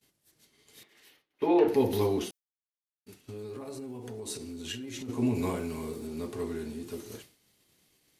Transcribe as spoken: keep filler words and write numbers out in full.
то по благоустройству разные вопросы жилищно-коммунального направления и так далее.